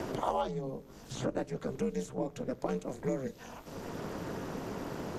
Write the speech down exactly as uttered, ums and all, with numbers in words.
empower you so that you can do this work to the point of glory.